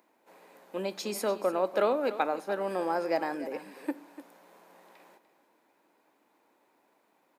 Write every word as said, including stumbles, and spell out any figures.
un hechizo con otro y para hacer uno más grande.